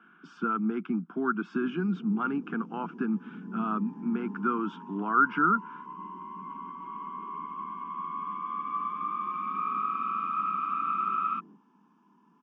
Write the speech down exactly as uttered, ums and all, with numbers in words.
Uh, making poor decisions. Money can often uh, make those larger.